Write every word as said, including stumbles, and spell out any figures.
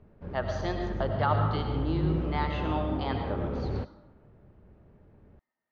have since adopted new national anthems.